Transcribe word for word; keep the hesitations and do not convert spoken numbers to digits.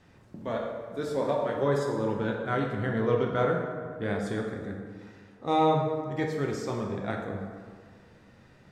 but this will help my voice a little bit. Now you can hear me a little bit better? Yeah, see, okay, good. Um, it gets rid of some of the echo.